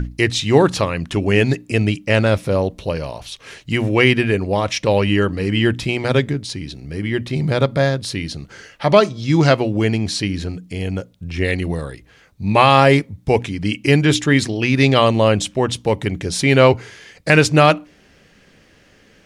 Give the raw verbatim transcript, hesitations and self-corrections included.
It's your time to win in the N F L playoffs. You've waited and watched all year. Maybe your team had a good season. Maybe your team had a bad season. How about you have a winning season in January? MyBookie, the industry's leading online sports book and casino. And it's not